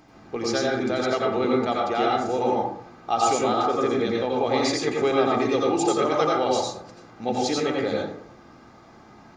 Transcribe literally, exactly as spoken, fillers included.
Policiais militares de Cabo Boi, Capiar, foram acionados para atendimento à ocorrência que foi na Avenida Augusta Benta da Costa, uma oficina mecânica.